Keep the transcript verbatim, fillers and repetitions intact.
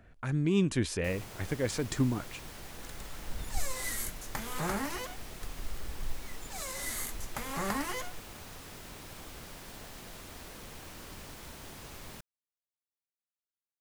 I mean to say, I think I said too much.